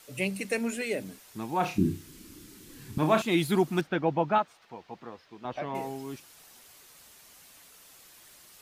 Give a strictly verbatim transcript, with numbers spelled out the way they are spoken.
Dzięki temu żyjemy. No właśnie. No właśnie i zróbmy z tego bogactwo po prostu. Naszą